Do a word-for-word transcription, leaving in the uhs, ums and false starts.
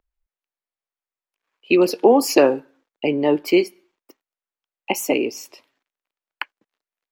He was also a noted essayist.